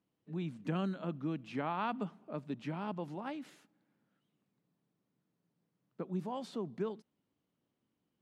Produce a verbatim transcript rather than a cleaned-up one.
we've done a good job of the job of life, but we've also built